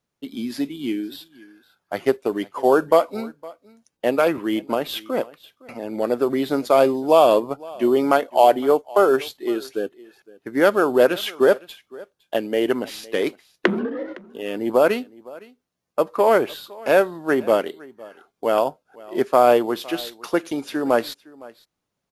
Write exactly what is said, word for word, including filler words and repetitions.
easy to use. I hit the record button and I read my script. And one of the reasons I love doing my audio first is that, have you ever read a script and made a mistake? Anybody? Of course, everybody. Well, if I was just clicking through my